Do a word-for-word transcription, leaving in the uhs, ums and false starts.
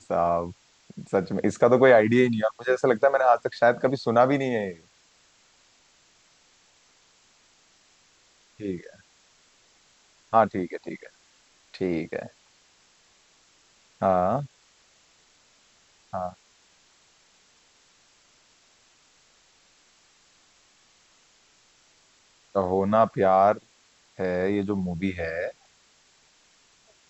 साहब, सच में इसका तो कोई आइडिया ही नहीं है, और मुझे ऐसा लगता है मैंने आज तक शायद कभी सुना भी नहीं है ये। ठीक है। हाँ ठीक है ठीक है। ठीक है। हाँ। हाँ। तो होना प्यार है ये जो मूवी है,